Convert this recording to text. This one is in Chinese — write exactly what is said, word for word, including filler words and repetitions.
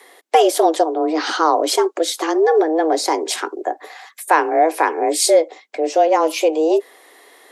背诵这种东西好像不是他那么那么擅长的，反而反而是比如说要去理